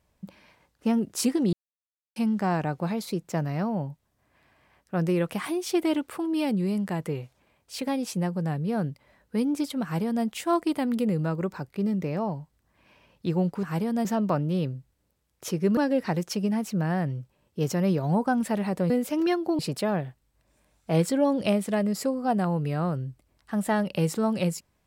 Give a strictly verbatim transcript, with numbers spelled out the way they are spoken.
그냥 지금 이 유행가라고 할 수 있잖아요. 그런데 이렇게 한 시대를 풍미한 유행가들, 시간이 지나고 나면 왠지 좀 아련한 추억이 담긴 음악으로 바뀌는데요. 이공구 아련한 삼 번님, 지금 음악을 가르치긴 하지만 예전에 영어 강사를 하던 생명공 시절 As long as라는 수어가 나오면 항상 as long as